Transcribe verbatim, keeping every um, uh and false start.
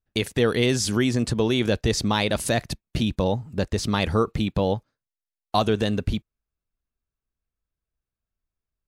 if there is reason to believe that this might affect people, that this might hurt people other than the people